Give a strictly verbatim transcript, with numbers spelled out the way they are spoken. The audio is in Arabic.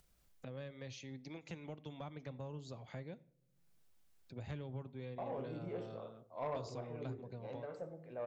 تمام ماشي، دي ممكن برضو بعمل جنبها رز او حاجه تبقى حلوه برضو يعني. اه دي دي قشطه، اه تبقى بصل حلوه واللحمه جدا. جنب يعني انت بعض. مثلا ممكن لو